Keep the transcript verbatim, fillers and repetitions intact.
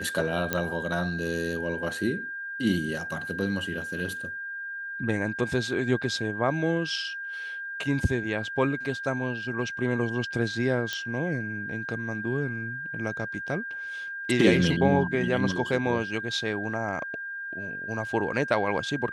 escalar algo grande o algo así. Y aparte podemos ir a hacer esto. Venga, entonces eh, yo qué sé, vamos quince días. Ponle que estamos los primeros dos, tres días, ¿no? En, en Katmandú, en, en la capital. Y de Sí, ahí supongo mínimo, que ya nos mínimo los cogemos, dos. yo qué sé, una, u- una furgoneta o algo así, porque